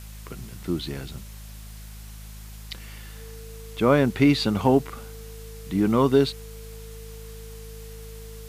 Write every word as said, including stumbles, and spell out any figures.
but an enthusiasm. Joy and peace and hope, do you know this?